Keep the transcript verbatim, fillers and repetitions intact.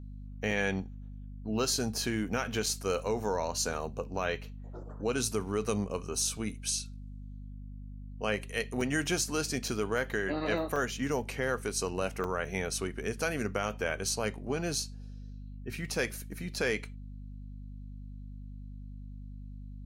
and listen to not just the overall sound, but like, what is the rhythm of the sweeps? Like, when you're just listening to the record, mm-hmm. at first, you don't care if it's a left or right hand sweep. It's not even about that. It's like, when is, if you take, if you take